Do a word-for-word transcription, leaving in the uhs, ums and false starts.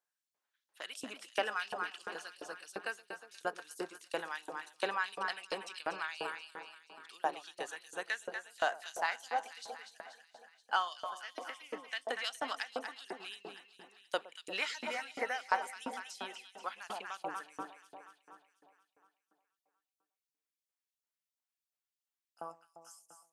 فقالت لي دي بتتكلم عني وعن كذا كذا كذا كذا كذا. لا طب ازاي بتتكلم عني وعن بتتكلم عني وانا انت كمان معايا بتقول عليكي كذا كذا كذا. فساعتها بقى اكتشفت اه فساعتها اكتشفت ان الثالثه دي اصلا وقعت كنتوا الاثنين. طب ليه حد بيعمل كده بعد سنين كتير واحنا عارفين بعض من زمان؟ اه